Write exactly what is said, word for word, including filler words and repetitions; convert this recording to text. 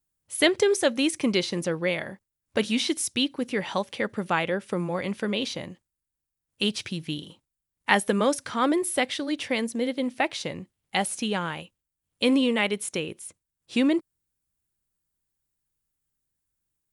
Symptoms of these conditions are rare, but you should speak with your healthcare provider for more information. H P V. As the most common sexually transmitted infection, S T I, in the United States, human